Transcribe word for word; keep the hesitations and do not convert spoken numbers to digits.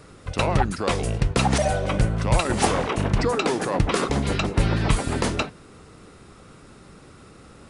Time travel. Time travel. Gyrocopter.